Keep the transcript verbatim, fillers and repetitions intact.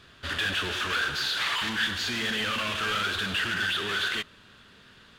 Potential threats. You should see any unauthorized intruders or escape.